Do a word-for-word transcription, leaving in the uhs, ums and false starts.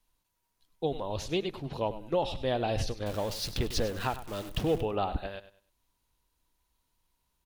Um aus wenig Hubraum noch mehr Leistung herauszukitzeln, hat man Turbolader.